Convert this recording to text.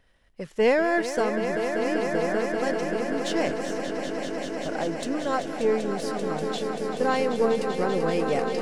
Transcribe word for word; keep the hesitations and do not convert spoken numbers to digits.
If there are some who fear there are plenty in the chase, but I do not fear you so much that I am going to run away yet.